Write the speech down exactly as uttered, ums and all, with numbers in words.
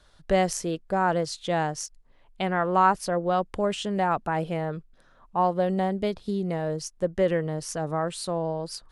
Bessie, God is just, and our lots are well portioned out by him, although none but he knows the bitterness of our souls.